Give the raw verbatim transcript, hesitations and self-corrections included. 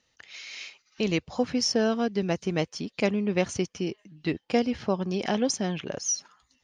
Il est professeur de mathématiques à l'Université de Californie à Los Angeles.